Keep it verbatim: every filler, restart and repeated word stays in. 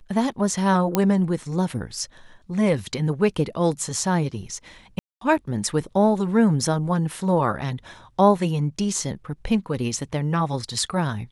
That was how women with lovers lived in the wicked old societies, in apartments with all the rooms on one floor and all the indecent propinquities that their novels described.